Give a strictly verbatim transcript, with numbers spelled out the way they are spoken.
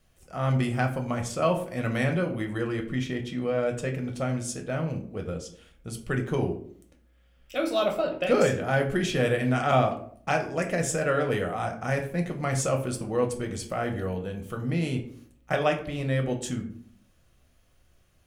On behalf of myself and Amanda, we really appreciate you uh, taking the time to sit down with us. This is pretty cool. It was a lot of fun. Thanks. Good. I appreciate it. And uh, I, like I said earlier, I, I think of myself as the world's biggest five-year-old. And for me, I like being able to